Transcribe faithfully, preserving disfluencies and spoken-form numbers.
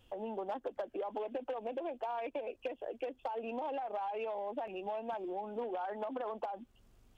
en ninguna expectativa, porque te prometo que cada vez que, que, que salimos de la radio o salimos en algún lugar nos preguntan,